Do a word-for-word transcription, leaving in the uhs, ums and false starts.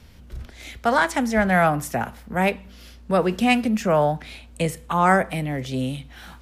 But a lot of times they're on their own stuff, right? What we can control is our energy,